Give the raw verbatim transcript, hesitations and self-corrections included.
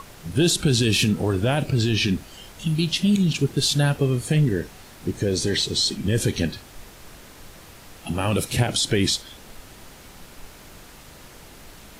this position or that position can be changed with the snap of a finger because there's a significant amount of cap space